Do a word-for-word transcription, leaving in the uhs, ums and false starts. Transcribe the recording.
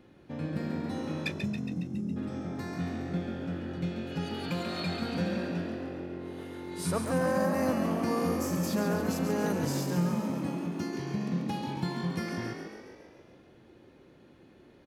Something in the woods that's trying to smell the stone.